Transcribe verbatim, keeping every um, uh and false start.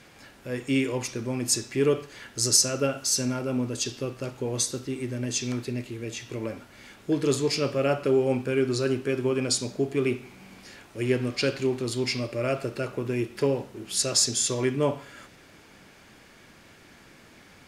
i opšte bolnice Pirot. Za sada se nadamo da će to tako ostati i da nećemo imati nekih većih problema. Ultrazvučna aparata u ovom periodu, zadnjih pet godina smo kupili jedno četiri ultrazvučna aparata, tako da je to sasvim solidno.